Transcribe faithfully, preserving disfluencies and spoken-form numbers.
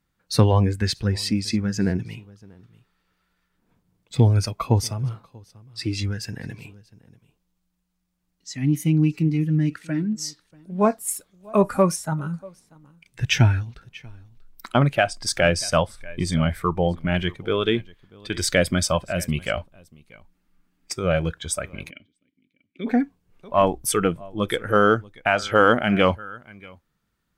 so long as this place sees you as an enemy. So long as Oko-sama sees you as an enemy. Is there anything we can do to make friends? What's Oko-sama? The child. I'm going to cast Disguise Self using my Furbolg magic ability to disguise myself as Miko, so that I look just like Miko. Okay. I'll sort of look at her as her and go,